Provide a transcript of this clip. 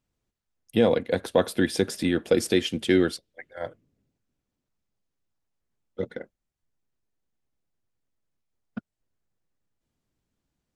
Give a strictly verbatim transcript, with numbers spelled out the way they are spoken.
Yeah, like Xbox three sixty or PlayStation two or something like that. Okay.